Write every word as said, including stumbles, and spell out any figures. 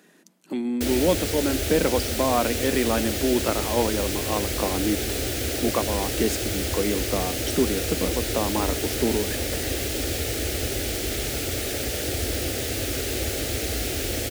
Luonto-Suomen Perhosbaari erilainen puutarha-ohjelma alkaa nyt. Mukavaa keskiviikkoiltaa. Studiosta toivottaa Markus Turunen.